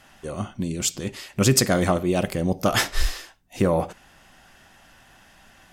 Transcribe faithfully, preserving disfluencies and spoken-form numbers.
Joo, niin justiin. No sit se käy ihan hyvin järkeä, mutta joo.